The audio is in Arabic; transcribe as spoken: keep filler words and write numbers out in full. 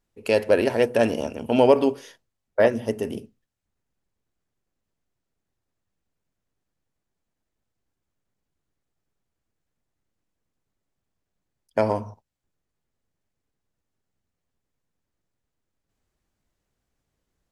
كانت بقى ليه حاجات تانية يعني هما برضو فاهم الحتة دي. اه.